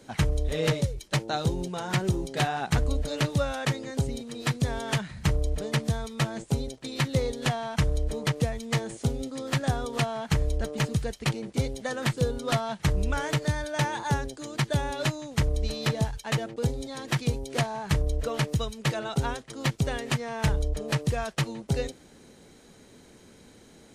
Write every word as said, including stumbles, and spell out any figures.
Hei, tak tahu malukah aku keluar dengan si Mina bernama Siti Lela. Bukannya sungguh lawa, tapi suka terkincit dalam seluar. Manalah aku tahu dia ada penyakit kah? Confirm kalau aku tanya, mukaku kan